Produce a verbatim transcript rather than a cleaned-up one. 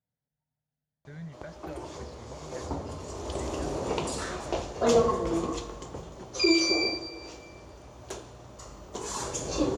Devenu pasteur après son ordination, il est quinze ans.